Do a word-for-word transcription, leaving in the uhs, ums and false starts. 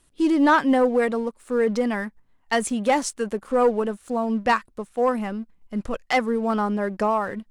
He did not know where to look for a dinner, as he guessed that the crow would have flown back before him, and put everyone on their guard.